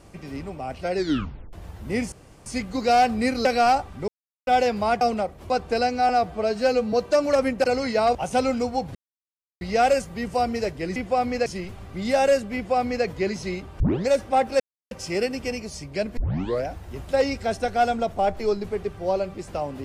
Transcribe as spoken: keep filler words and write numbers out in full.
ఇది నువ్వు మాట్లాడేది నిర్సిగ్గుగా నిర్లగా నువ్వు మాట్లాడే మాట ఉన్నారు తెలంగాణ ప్రజలు మొత్తం కూడా వింటారు. అసలు నువ్వు బీఆర్ఎస్ బీఫామ్ మీద గెలిచి ఫామ్ మీద బీఆర్ఎస్ బీఫామ్ మీద గెలిచి కాంగ్రెస్ పార్టీలో చేరనికి నీకు సిగ్గనిపి ఎట్లా ఈ కష్టకాలంలో పార్టీ వదిలిపెట్టి పోవాలనిపిస్తా ఉంది?